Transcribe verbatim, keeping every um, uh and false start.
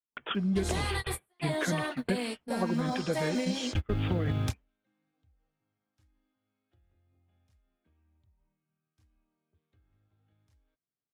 trainiert ist, den kann ich die besten Argumente der Welt nicht überzeugen.